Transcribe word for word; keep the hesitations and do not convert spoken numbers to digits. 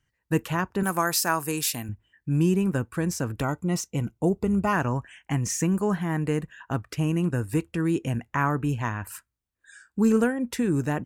the captain of our salvation, meeting the prince of darkness in open battle and single-handed obtaining the victory in our behalf. We learn, too, that